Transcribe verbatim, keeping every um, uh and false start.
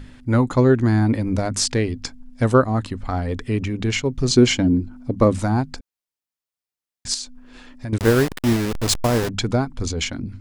No colored man in that state ever occupied a judicial position above that, and very few aspired to that position.